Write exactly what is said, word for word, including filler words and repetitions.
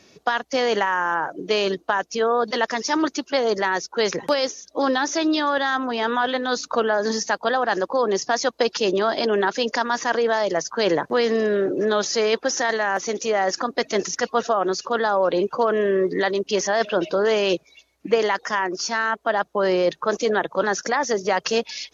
parte de la del patio de la cancha múltiple de la escuela. Pues una señora muy amable nos, nos está colaborando con un espacio pequeño en una finca más arriba de la escuela. Pues no sé, pues a las entidades competentes que por favor nos colaboren con la limpieza de pronto de de la cancha para poder continuar con las clases, ya que